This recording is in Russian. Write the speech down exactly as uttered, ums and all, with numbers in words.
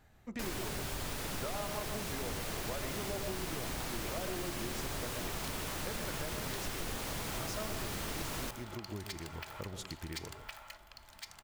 Перейдем. Дама бульон, варила бульон и жарила десять котлет. Это такая английская. На самом деле есть и другой перевод, русский перевод.